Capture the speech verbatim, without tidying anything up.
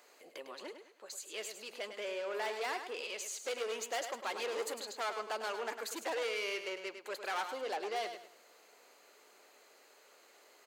Intentémosle. Pues sí, es Vicente Olaya, que es periodista, es compañero, de hecho nos estaba contando alguna cosita de, de, de pues, trabajo y de la vida de...